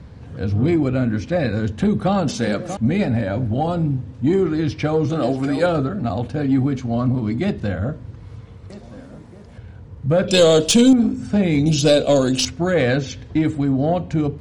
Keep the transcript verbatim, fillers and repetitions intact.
As we would understand it, there's two concepts men have. One usually is chosen over the other, and I'll tell you which one when we get there. But there are two things that are expressed if we want to